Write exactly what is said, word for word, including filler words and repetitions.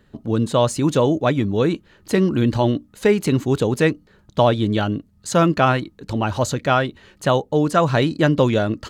援助小組委員會正聯同非政府組織、代言人、商界同埋學術界就澳洲喺印度洋